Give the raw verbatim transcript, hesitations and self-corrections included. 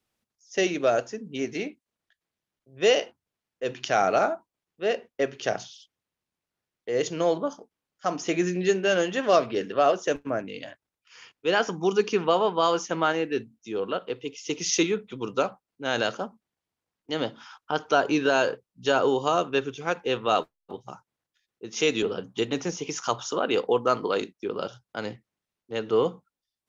seyyibatin yedi ve ebkara ve ebkar. E şimdi ne oldu bak? Tam sekizinciden önce vav geldi. Vav-ı semaniye yani. Velhasıl buradaki vava vav-ı semaniye de diyorlar. E peki sekiz şey yok ki burada. Ne alaka? Değil mi? Hatta izâ câuhâ ve fütühat evvâbuhâ. Şey diyorlar. Cennetin sekiz kapısı var ya, oradan dolayı diyorlar. Hani nerede o?